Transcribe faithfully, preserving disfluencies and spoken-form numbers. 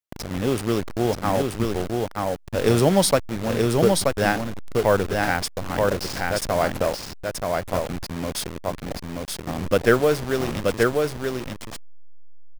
I mean, it was really cool how it was really cool how it was almost like we wanted. It was almost like that part of the past behind part of the past. That's how I felt. That's how I felt. Talking to most of the talking to most of them. Um, but there was really, but there was really interesting.